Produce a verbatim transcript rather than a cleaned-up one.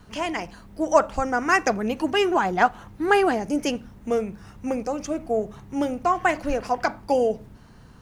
แค่ไหนกูอดทนมามากแต่วันนี้กูไม่ไหวแล้วไม่ไหวแล้วจริงๆมึงมึงต้องช่วยกูมึงต้องไปคุยกับเขากับกู